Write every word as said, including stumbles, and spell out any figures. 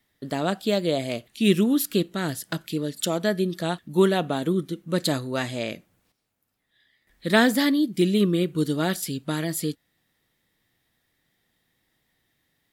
दावा किया गया है कि रूस के पास अब केवल चौदह दिन का गोला बारूद बचा हुआ है। राजधानी दिल्ली में बुधवार से बारह से